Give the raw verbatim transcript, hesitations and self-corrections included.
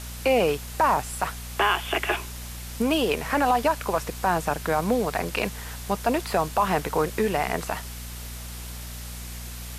Ei, päässä. Päässäkö? Niin, hänellä on jatkuvasti päänsärkyä muutenkin, mutta nyt se on pahempi kuin yleensä.